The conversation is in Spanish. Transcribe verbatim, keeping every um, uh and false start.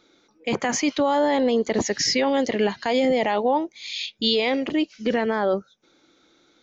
Está situada en la intersección entre las calles de Aragón y Enric Granados.